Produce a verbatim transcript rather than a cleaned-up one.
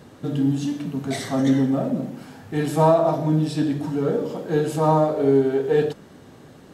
De musique, donc elle sera mélomane, elle va harmoniser les couleurs, elle va euh, être